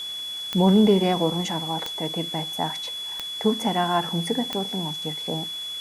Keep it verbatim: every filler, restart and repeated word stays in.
Мөрөн дээрээ гурван шоргоолжтой тэр байцаагч төв царайгаар хөмсөг атруулан орж ирлээ.